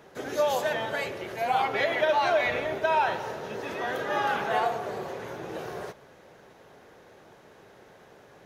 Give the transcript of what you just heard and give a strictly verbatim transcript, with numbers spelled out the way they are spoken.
Separate. There you go, good. In your thighs. Just as far as